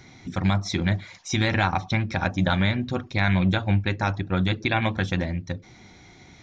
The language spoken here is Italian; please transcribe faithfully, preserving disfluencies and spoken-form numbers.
di formazione si verrà affiancati da mentor che hanno già completato i progetti l'anno precedente.